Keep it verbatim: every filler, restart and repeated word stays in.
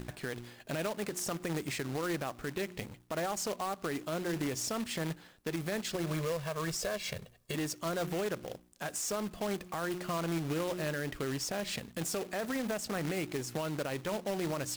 accurate, and I don't think it's something that you should worry about predicting. But I also operate under the assumption that eventually we will have a recession. It is unavoidable. At some point, our economy will enter into a recession. And so every investment I make is one that I don't only want to